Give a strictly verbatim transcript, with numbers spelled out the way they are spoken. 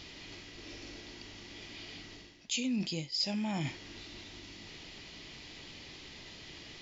chingy сама